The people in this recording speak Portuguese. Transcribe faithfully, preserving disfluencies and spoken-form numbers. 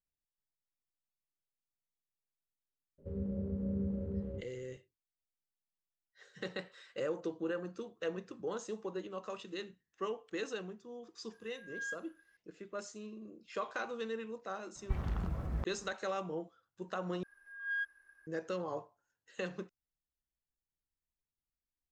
É, é o Topura é muito, é muito bom, assim, o poder de nocaute dele pro peso é muito surpreendente, sabe? Eu fico, assim, chocado vendo ele lutar, assim, o peso daquela mão pro tamanho não é tão alto. É muito...